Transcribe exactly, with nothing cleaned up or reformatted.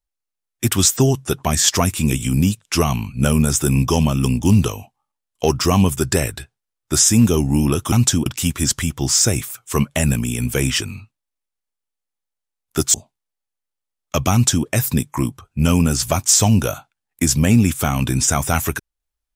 It was thought that by striking a unique drum known as the Ngoma Lungundo, or drum of the dead, the Singo ruler Bantu would keep his people safe from enemy invasion. The Tso, a Bantu ethnic group known as Vatsonga, is mainly found in South Africa.